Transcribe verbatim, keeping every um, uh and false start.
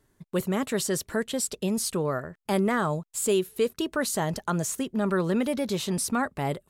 with mattresses purchased in-store. And now, save fifty percent on the Sleep Number Limited Edition Smart Bed